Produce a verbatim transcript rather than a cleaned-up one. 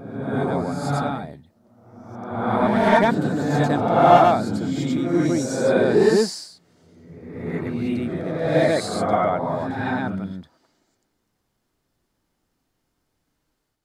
on one side. Our captain of the temple paused as the chief priest said, "This made me deeply vexed about what happened.